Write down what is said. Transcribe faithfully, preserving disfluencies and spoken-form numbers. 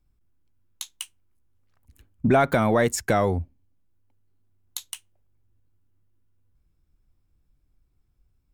Black and white cow.